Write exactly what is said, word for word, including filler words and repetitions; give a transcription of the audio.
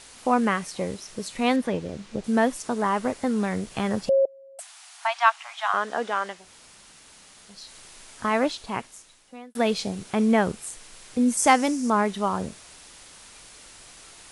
Four Masters was translated with most elaborate and learned annotations by Doctor John O'Donovan. Irish text, translation, and notes in seven large volumes.